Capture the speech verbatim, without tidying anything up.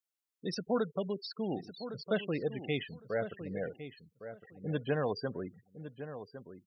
They supported public schools, supported especially public education, schools, for, especially African education for African Americans. In the General Assembly, in the General Assembly,